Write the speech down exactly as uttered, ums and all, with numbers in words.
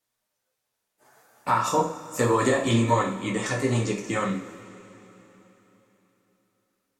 Ajo, cebolla y limón y déjate la inyección.